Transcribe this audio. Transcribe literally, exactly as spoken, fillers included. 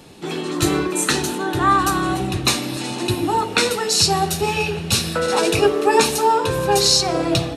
Like a breath of fresh air.